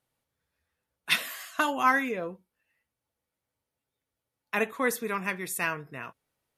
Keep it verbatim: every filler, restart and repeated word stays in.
How are you? And of course, we don't have your sound now.